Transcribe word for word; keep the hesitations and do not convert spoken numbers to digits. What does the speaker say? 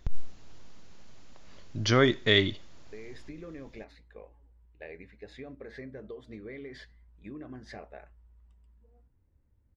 Joy A. De estilo neoclásico, la edificación presenta dos niveles y una mansarda.